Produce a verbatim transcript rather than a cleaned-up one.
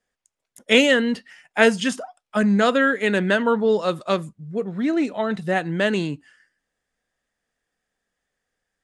And as just another in a memorable of, of what really aren't that many